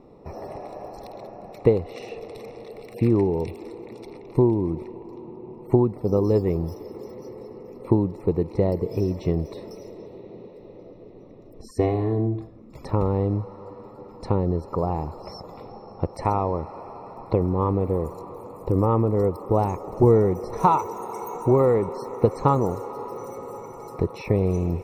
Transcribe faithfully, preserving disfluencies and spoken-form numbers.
fish, fuel, food, food for the living, food for the dead agent. Sand, time, time is glass, a tower, thermometer, thermometer of black, words, ha! Words, the tunnel, the train.